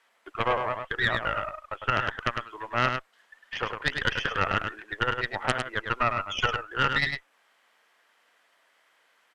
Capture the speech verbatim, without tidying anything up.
بقرارات سريعة مساحة خمس ظلمات شرقي الشارع الانتزاعي محاذية تماما الشارع الإرهابي